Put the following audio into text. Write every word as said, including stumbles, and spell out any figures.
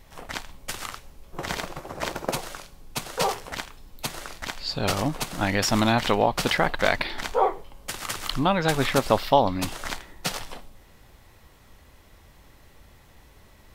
So, I guess I'm gonna have to walk the track back. I'm not exactly sure if they'll follow me.